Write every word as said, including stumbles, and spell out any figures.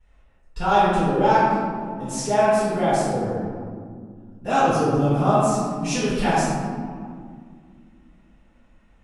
Tie him to the rack and scatter some grass over her. That was a blood, Hans. You should have cast him.